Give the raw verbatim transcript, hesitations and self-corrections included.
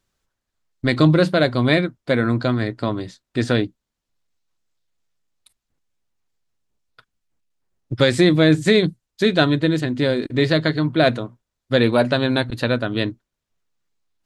Me compras para comer, pero nunca me comes. ¿Qué soy? Pues sí, pues sí, sí, también tiene sentido. Dice acá que un plato, pero igual también una cuchara también.